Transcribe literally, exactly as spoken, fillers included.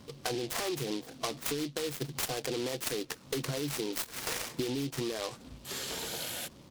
and the tangent are three basic trigonometric equations you need to know.